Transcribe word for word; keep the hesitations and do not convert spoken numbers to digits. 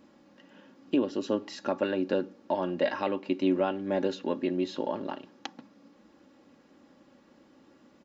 It was also discovered later on that Hello Kitty run medals were being resold online.